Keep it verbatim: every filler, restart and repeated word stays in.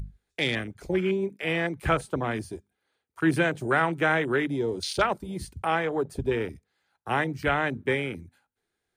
and clean and customize it. Presents Round Guy Radio's Southeast Iowa Today. I'm John Bain.